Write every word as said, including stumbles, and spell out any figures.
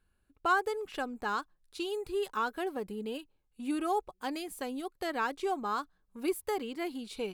ઉત્પાદન ક્ષમતા ચીનથી આગળ વધીને યુરોપ અને સંયુક્ત રાજ્યોમાં વિસ્તરી રહી છે.